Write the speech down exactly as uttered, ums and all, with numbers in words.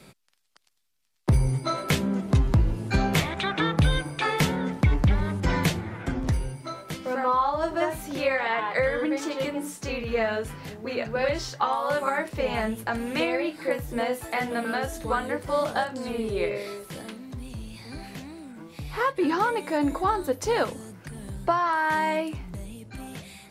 From all of us here at Urban Chicken Studios, we wish all of our fans a Merry Christmas and the most wonderful of New Years. Happy Hanukkah and Kwanzaa too. Bye!